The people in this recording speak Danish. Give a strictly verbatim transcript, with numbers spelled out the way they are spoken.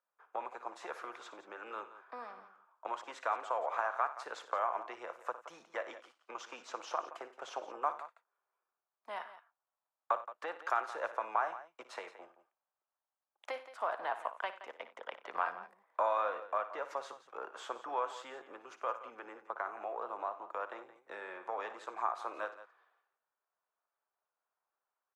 hvor man kan komme til at føle sig som et mellemled. Mm. Og måske skamme sig over, har jeg ret til at spørge om det her, fordi jeg ikke måske som sådan kendte personen nok. Ja. Og den grænse er for mig et tabu. Det tror jeg, den er for rigtig, rigtig, rigtig mange. Og, og derfor, så, som du også siger, men nu spørger du din veninde et par gange om året, hvor meget du gør det, ikke? Øh, hvor jeg ligesom har sådan, at